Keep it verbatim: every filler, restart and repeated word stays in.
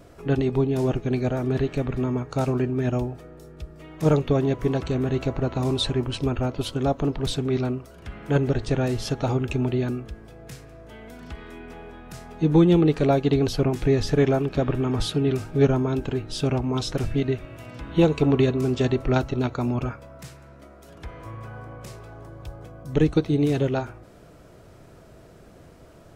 dan ibunya warga negara Amerika bernama Caroline Merrow. Orang tuanya pindah ke Amerika pada tahun seribu sembilan ratus delapan puluh sembilan dan bercerai setahun kemudian. Ibunya menikah lagi dengan seorang pria Sri Lanka bernama Sunil Wiramantri, seorang master vide yang kemudian menjadi pelatih Nakamura. Berikut ini adalah